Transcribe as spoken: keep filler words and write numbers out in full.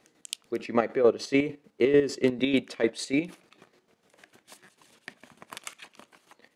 which you might be able to see is indeed Type C.